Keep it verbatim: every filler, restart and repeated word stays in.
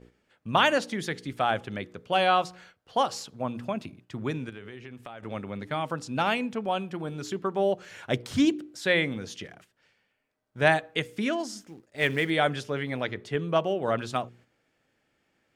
Minus two sixty-five to make the playoffs, plus one twenty to win the division, five to one to win the conference, nine to one to win the Super Bowl. I keep saying this, Jeff, that it feels, and maybe I'm just living in like a Tim bubble where I'm just not